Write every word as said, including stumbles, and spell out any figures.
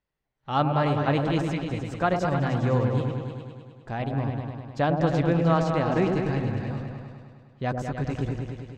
あんまり張り切りすぎて疲れちゃわないように。帰りもちゃんと自分の足で歩いて帰るんだよ。約束できる？